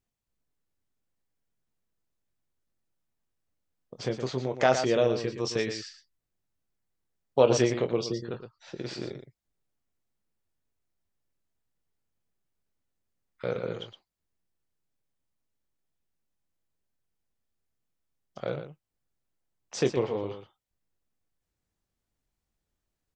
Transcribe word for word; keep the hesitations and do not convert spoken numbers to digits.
doscientos uno casi era doscientos seis. Por cinco, por cinco. Sí, sí. A ver, a ver. A ver. Sí, por favor.